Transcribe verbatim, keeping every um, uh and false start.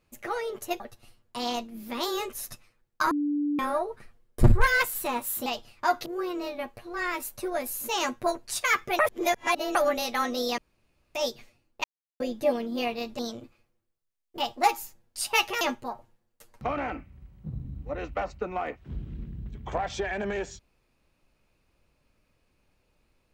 is going to advanced audio processing. Okay, when it applies to a sample, chopping the and throwing it on the hey, that's what we doing here today. Okay, let's check out sample. Conan, what is best in life? To crush your enemies?